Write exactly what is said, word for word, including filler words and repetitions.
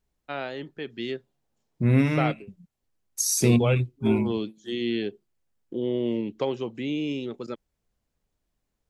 a M P B, Hum, sabe? Eu sim, sim. gosto de um Tom Jobim, uma coisa